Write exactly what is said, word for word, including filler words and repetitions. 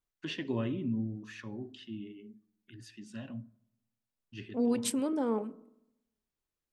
Tu chegou aí no show que eles fizeram de O retorno? último não.